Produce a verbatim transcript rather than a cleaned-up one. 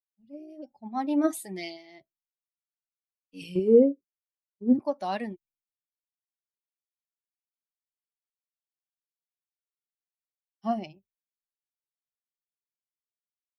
それ、困りますね。ええ、そんなことあるんはい。